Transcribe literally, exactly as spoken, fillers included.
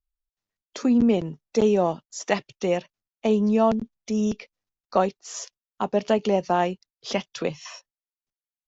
Twymyn, Deio, Stepdir, Einion, Dug, Goets, Aberdaugleddau, Lletchwith.